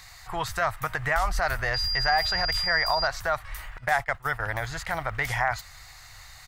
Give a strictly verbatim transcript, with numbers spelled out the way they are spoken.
cool stuff. But the downside of this is I actually had to carry all that stuff back upriver, and it was just kind of a big hassle.